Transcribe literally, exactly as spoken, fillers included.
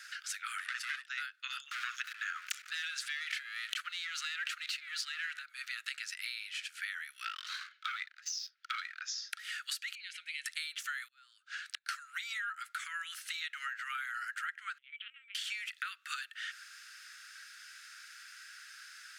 was like, oh, that's what they all love it now. That is very true. twenty years later, twenty-two years later, that movie I think has aged very well. Oh, yes. Oh, yes. Well, speaking of something that's aged very well, the career of Carl Theodor Dreyer, a director with huge output.